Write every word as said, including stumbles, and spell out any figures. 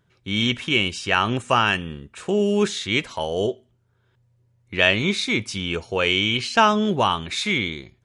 一片降帆出石头。人世几回伤往事，